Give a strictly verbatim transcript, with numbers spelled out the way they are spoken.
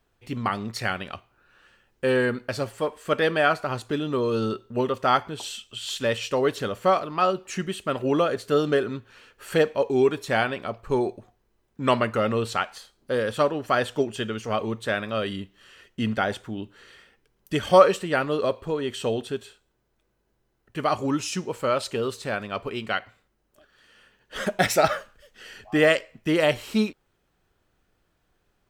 rigtig mange terninger. Øh, altså for, for dem af os, der har spillet noget World of Darkness slash Storyteller før, det er meget typisk, man ruller et sted mellem fem og otte terninger på, når man gør noget sejt. Øh, så er du faktisk god til det, hvis du har otte terninger i, i en dice pool. Det højeste, jeg nåede op på i Exalted, det var at rulle syvogfyrre skadesterninger på én gang. altså, det er, det er helt